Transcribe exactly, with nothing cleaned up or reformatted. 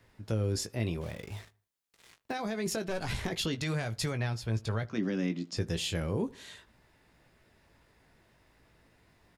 those anyway. Now, having said that, I actually do have two announcements directly related to the show.